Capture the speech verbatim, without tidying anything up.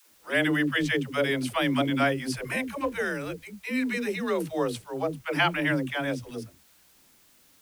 Randy, we appreciate you, buddy. And it's funny, Monday night you said, man, come up here. You need to be the hero for us for what's been happening here in the county. I said, listen,